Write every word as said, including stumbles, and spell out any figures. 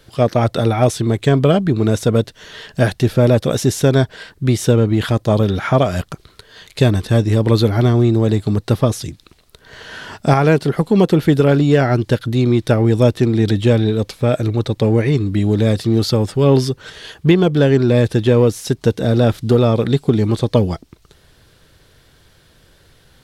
مقاطعة العاصمة كامبرا بمناسبة احتفالات رأس السنة بسبب خطر الحرائق. كانت هذه أبرز العناوين وليكم التفاصيل. أعلنت الحكومة الفيدرالية عن تقديم تعويضات لرجال الإطفاء المتطوعين بولاية نيو ساوث ويلز بمبلغ لا يتجاوز ستة آلاف دولار لكل متطوع.